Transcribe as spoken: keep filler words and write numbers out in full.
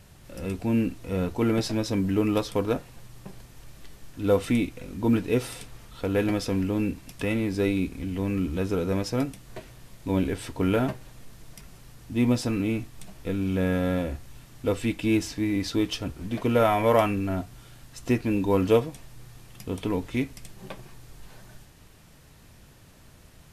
يكون كل مثل مثلا باللون الاصفر ده. لو في جملة اف خليها لي مثلا لون تاني زي اللون الازرق ده مثلا، جمل الاف كلها دي مثلا ايه لو في كيس في سويتش دي كلها عبارة عن ستيتمنت جوه الجافا. قلت له اوكي.